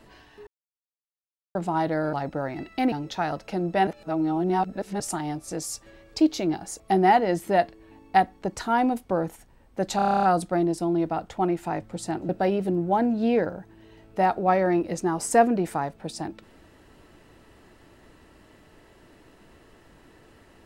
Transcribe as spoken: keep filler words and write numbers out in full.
Provider, librarian, any young child can benefit from knowing what science is teaching us, and that is that at the time of birth, the child's brain is only about twenty-five percent, but by even one year, that wiring is now seventy-five percent.